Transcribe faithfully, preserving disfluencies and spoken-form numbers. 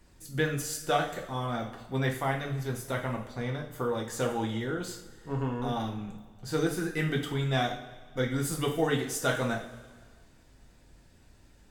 He's been stuck on a... When they find him, he's been stuck on a planet for like several years. Mm-hmm. Um, so this is in between that... Like, this is before he gets stuck on that